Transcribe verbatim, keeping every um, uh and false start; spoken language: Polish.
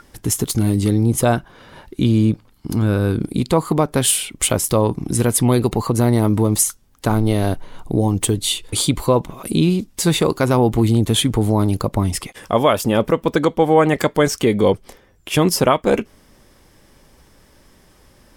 artystyczne dzielnice i, i to chyba też przez to, z racji mojego pochodzenia, byłem w stanie łączyć hip-hop i co się okazało później też i powołanie kapłańskie. A właśnie, a propos tego powołania kapłańskiego, ksiądz raper?